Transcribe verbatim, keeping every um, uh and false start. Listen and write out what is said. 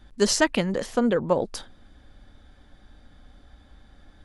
The second thunderbolt.